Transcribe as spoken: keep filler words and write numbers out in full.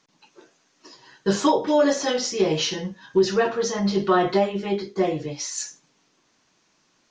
The Football Association was represented by David Davis.